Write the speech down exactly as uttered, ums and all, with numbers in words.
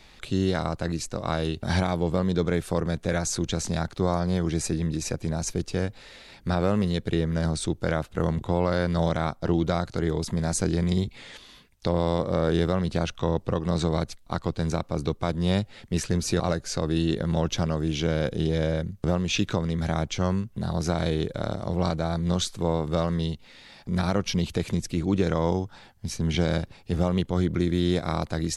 a takisto aj hrá vo veľmi dobrej forme teraz súčasne aktuálne, už je sedemdesiaty na svete. Má veľmi nepríjemného súpera v prvom kole, Nóra Rúda, ktorý je ôsmy nasadený. To je veľmi ťažko prognozovať, ako ten zápas dopadne. Myslím si Alexovi Molčanovi, že je veľmi šikovným hráčom. Naozaj ovláda množstvo veľmi náročných technických úderov. Myslím, že je veľmi pohyblivý a takisto